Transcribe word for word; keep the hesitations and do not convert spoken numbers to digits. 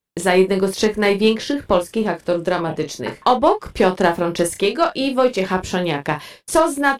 za jednego z trzech największych polskich aktorów dramatycznych. Obok Piotra Franceskiego i Wojciecha Przoniaka. Co znaczy